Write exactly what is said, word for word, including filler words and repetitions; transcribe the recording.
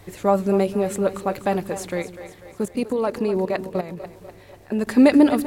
rather than making us look like Benefit Street, because people like me will get the blame. And the commitment of